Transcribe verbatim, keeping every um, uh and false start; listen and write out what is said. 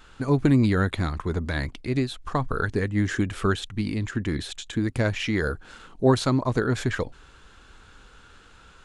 In opening your account with a bank, it is proper that you should first be introduced to the cashier or some other official.